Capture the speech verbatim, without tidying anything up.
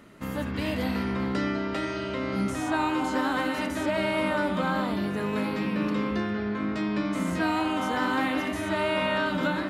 Forbidden, and sometimes it's sailed by the wind. Sometimes it's sailed by